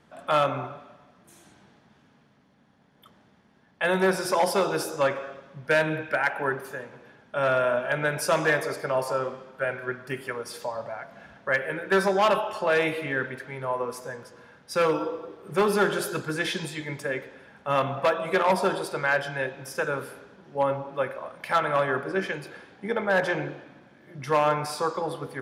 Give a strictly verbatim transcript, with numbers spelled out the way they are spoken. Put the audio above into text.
Um, and then there's this also this like bend backward thing. Uh, and then some dancers can also bend ridiculous far back, right? And there's a lot of play here between all those things. So those are just the positions you can take. Um, but you can also just imagine it, instead of one, like counting all your positions, you can imagine drawing circles with your